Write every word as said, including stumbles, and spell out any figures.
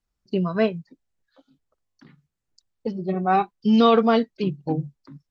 últimamente, que se llama Normal People.